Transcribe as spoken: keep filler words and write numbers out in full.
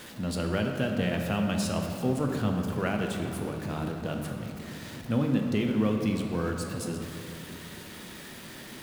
And as I read it that day, I found myself overcome with gratitude for what God had done for me, knowing that David wrote these words as his